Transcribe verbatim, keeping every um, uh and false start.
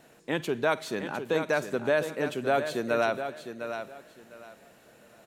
Introduction. I think that's the best introduction that I've